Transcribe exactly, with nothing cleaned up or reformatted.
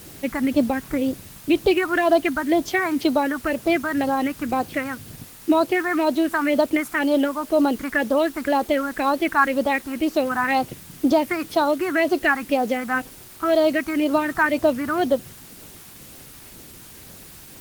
करने के बाद कही, गिट्टी के बुरादा के बदले छह इंची बालू पर पेपर लगाने की बात कही। मौके पर मौजूद संवेदक ने स्थानीय लोगों को मंत्री का दोष दिखलाते हुए कहा कि कार्य विधायक नीति से हो रहा है, जैसे इच्छा होगी वैसे कार्य किया जाएगा और गठिया निर्माण कार्य का विरोध